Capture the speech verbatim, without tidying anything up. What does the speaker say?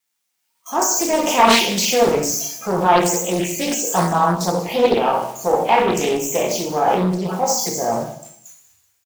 Hospital cash insurance provides a fixed amount of payout for every day that you are in the hospital.